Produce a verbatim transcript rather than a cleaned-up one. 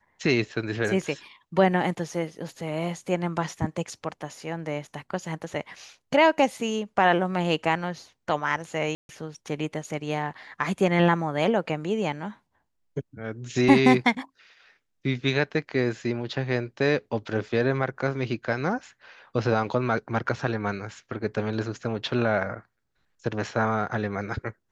Sí, son Sí, sí. diferentes. Bueno, entonces ustedes tienen bastante exportación de estas cosas. Entonces, creo que sí, para los mexicanos tomarse ahí sus chelitas sería, ay, tienen la modelo, qué envidia, ¿no? Ah, sí, y fíjate que sí, mucha gente o prefiere marcas mexicanas o se van con ma- marcas alemanas, porque también les gusta mucho la cerveza alemana.